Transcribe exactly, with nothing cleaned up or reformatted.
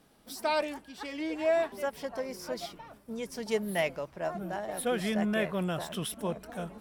W starym Kisielinie. Zawsze to jest coś niecodziennego, prawda? Coś innego nas tu spotka.